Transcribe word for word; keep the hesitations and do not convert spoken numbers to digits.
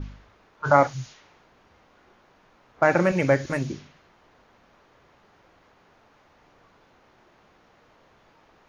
Spiderman नहीं, Batman की।